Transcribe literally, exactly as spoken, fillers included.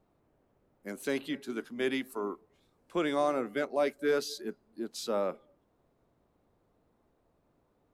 And thank you to the committee for putting on an event like this. It, it's uh,